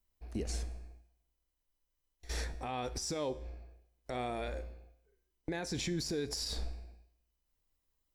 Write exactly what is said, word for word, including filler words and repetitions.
Yes. Uh, so, uh, Massachusetts